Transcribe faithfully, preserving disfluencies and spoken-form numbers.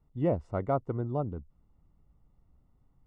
Yes, I got them in London.